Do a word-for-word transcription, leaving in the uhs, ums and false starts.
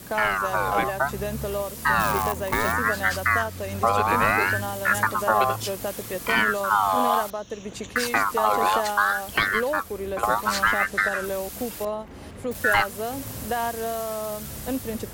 cause alle accidentelor sunt viteza excesivă, neadaptată, indisciplină pietonală, neacordarea prioritate pietonilor, uneori abateri bicicliști, acestea locurile, să spunem așa, pe care le ocupă, fluctuează, dar în principiu